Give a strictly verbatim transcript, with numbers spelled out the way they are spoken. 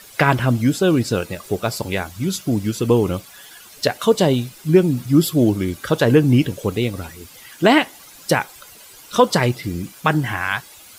การทำ user research เนี่ยโฟกัสสองอย่าง useful usable เนาะจะเข้าใจเรื่อง useful หรือเข้าใจเรื่องนี้ของคนได้อย่างไรและจะเข้าใจถึงปัญหา